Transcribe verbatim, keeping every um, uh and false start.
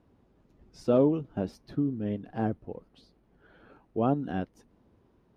Seoul has two main airports, one at